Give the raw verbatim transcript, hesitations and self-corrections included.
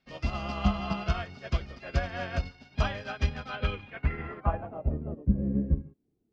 Para, e se moito que ver, baila miña Maruxa, que baila na bunda do pé.